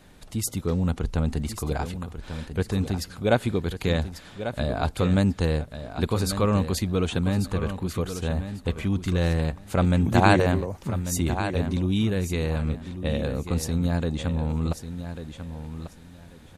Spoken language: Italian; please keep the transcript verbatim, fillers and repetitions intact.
artistico e uno è prettamente discografico. Prettamente discografico perché eh, attualmente le cose scorrono così velocemente, per cui forse è più utile frammentare, sì, e diluire che eh, consegnare, diciamo, la